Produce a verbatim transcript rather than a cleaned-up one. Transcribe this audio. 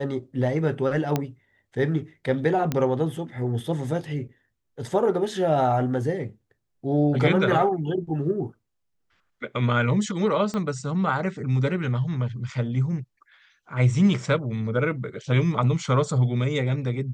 يعني لعيبه تقال قوي. فاهمني؟ كان بيلعب برمضان صبحي ومصطفى فتحي. اتفرج يا باشا على المزاج. وكمان كده. بيلعبوا من غير جمهور. ما لهمش جمهور اصلا، بس هم عارف المدرب اللي معاهم مخ- مخليهم عايزين يكسبوا. المدرب خليهم عندهم شراسه هجوميه جامده